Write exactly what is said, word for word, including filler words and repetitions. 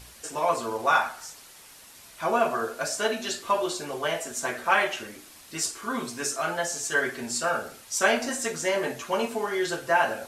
laws are relaxed. However, a study just published in the Lancet Psychiatry disproves this unnecessary concern. Scientists examined twenty-four years of data